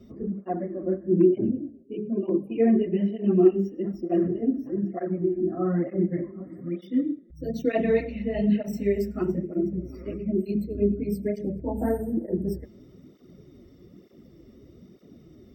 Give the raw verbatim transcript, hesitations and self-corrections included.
to the fabric of our community. We promote fear and division amongst its residents and targeting our immigrant population. Such rhetoric can have serious consequences. It can lead to increased racial profiling and discrimination.